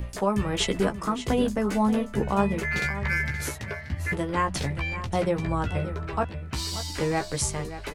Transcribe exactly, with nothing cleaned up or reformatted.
Former should be accompanied by one or two other people, the latter by their mother or the representative.